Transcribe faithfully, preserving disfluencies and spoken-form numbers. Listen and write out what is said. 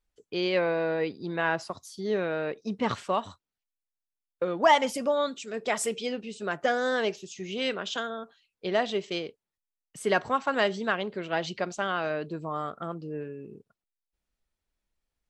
Et euh, il m'a sorti euh, hyper fort. Euh, ouais, mais c'est bon, tu me casses les pieds depuis ce matin avec ce sujet, machin. Et là, j'ai fait... C'est la première fois de ma vie, Marine, que je réagis comme ça euh, devant un, un, de...